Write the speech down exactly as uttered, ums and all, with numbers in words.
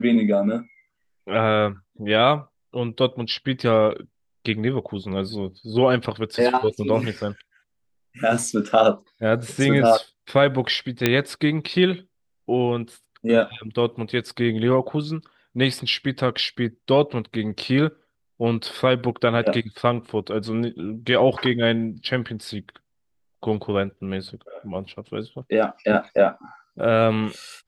weniger, ne? Äh, ja, und Dortmund spielt ja gegen Leverkusen, also so einfach wird es jetzt für Ja, Dortmund auch nicht sein. ja, es wird hart. Ja, das Es Ding wird hart. ist, Freiburg spielt ja jetzt gegen Kiel und Ja, ähm, Dortmund jetzt gegen Leverkusen. Nächsten Spieltag spielt Dortmund gegen Kiel und Freiburg dann halt ja. gegen Frankfurt, also ni- ge- auch gegen einen Champions League Konkurrenten mäßig Mannschaft, weißt du? Ja, ja, ja. Ähm,